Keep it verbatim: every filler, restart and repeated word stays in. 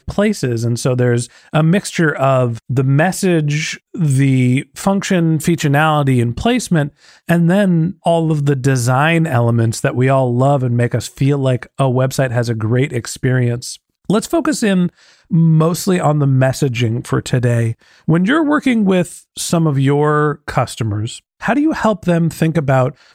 places. And so there's a mixture of the message, the function, featurality, and placement, and then all of the design elements that we all love and make us feel like a website has a great experience. Let's focus in mostly on the messaging for today. When you're working with some of your customers, how do you help them think about